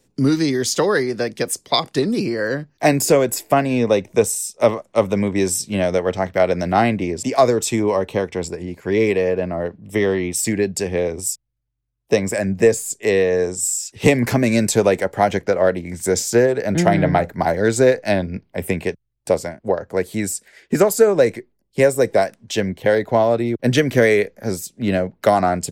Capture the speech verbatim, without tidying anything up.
movie or story that gets plopped into here. And so it's funny, like, this of, of the movies, you know, that we're talking about in the nineties, the other two are characters that he created and are very suited to his things. And this is him coming into, like, a project that already existed and mm-hmm. trying to Mike Myers it. And I think it doesn't work. Like, he's he's also, like, he has, like, that Jim Carrey quality. And Jim Carrey has, you know, gone on to